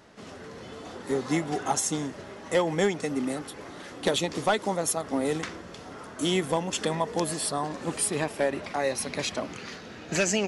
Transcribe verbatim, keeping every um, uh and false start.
Eu digo assim, é o meu entendimento, que a gente vai conversar com ele e vamos ter uma posição no que se refere a essa questão. Zezinho,